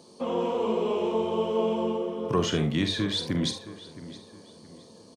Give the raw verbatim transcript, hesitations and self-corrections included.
Προσεγγίσεις στη μυστική.